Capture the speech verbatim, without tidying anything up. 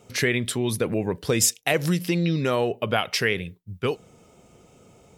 Trading tools that will replace everything you know about trading. Built